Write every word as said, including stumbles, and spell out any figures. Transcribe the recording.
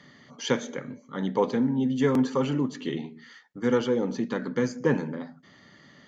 Przedtem ani potem nie widziałem twarzy ludzkiej, wyrażającej tak bezdenne